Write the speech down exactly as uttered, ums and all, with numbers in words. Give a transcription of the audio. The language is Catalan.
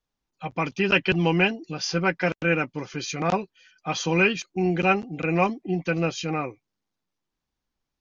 A partir d'aquest moment, la seva carrera professional assoleix un gran renom internacional.